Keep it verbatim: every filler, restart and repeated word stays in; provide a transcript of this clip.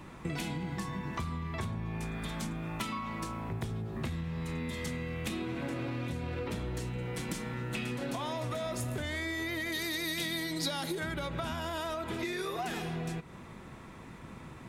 All those things I heard about you,